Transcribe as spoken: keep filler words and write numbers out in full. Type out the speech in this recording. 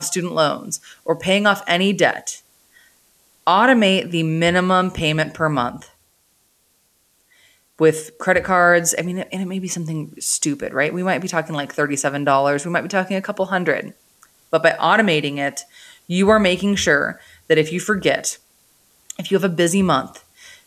student loans or paying off any debt, automate the minimum payment per month. With credit cards, I mean, and it may be something stupid, right? We might be talking like thirty-seven dollars. We might be talking a couple hundred. But by automating it, you are making sure that if you forget, if you have a busy month,